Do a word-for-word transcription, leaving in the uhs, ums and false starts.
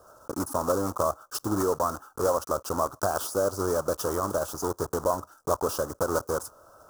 Itt van velünk a stúdióban a javaslatcsomag társszerzője, Becsei András, az o té pé Bank lakossági területért